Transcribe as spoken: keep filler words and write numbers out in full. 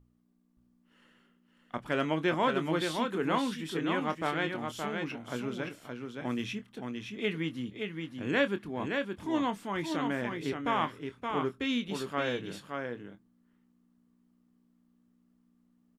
Après la mort d'Hérode, voici que l'ange du Seigneur apparaît en songe à Joseph, à Joseph en Égypte, en Égypte, et lui dit, et lui dit, lève-toi, lève prends l'enfant et sa mère, et pars pour le pays d'Israël.